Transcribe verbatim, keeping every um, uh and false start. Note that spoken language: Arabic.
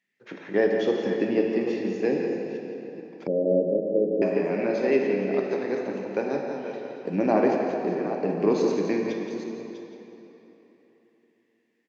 في الحاجات وشُفت الدنيا بتمشي إزاي، أنا شايف إن أكتر حاجة استفدتها إن أنا عرفت الع الprocess بتمشي